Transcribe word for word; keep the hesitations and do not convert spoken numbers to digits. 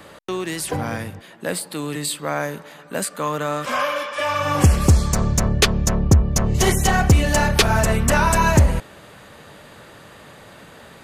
Do this right, let's do this right. Let's go to this happy like Friday night.